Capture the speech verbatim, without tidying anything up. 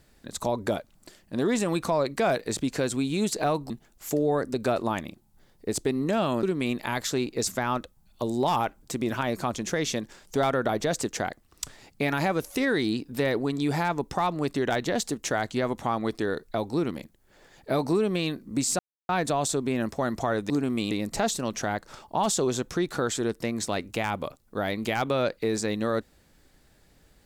It's called gut. And the reason we call it gut is because we use L-glutamine for the gut lining. It's been known glutamine actually is found a lot to be in high concentration throughout our digestive tract. And I have a theory that when you have a problem with your digestive tract, you have a problem with your L-glutamine. L-glutamine, besides also being an important part of the glutamine, the intestinal tract, also is a precursor to things like GABA, right? And GABA is a neuro